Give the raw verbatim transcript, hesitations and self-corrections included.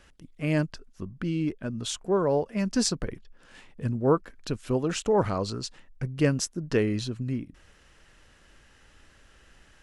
The ant, the bee, and the squirrel anticipate and work to fill their storehouses against the days of need.